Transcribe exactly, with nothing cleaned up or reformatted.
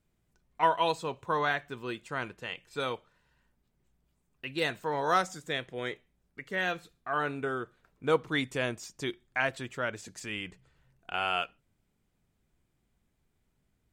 are also proactively trying to tank. So, again, from a roster standpoint, the Cavs are under no pretense to actually try to succeed. Uh,